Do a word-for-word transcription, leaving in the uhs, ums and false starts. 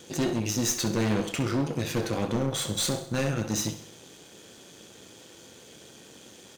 Elle existe d'ailleurs toujours et fêtera donc son centenaire d'ici.